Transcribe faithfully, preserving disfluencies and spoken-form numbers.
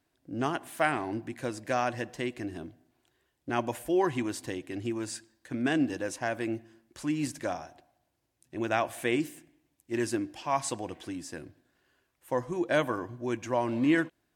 not found because God had taken him. Now before he was taken, he was commended as having pleased God. And without faith, it is impossible to please him. For whoever would draw near